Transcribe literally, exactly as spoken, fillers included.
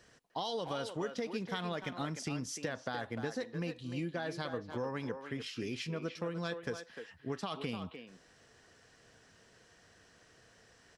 all of us, we're taking kind of like an unseen step back. And does it make you guys have a growing appreciation of the touring life? Because we're talking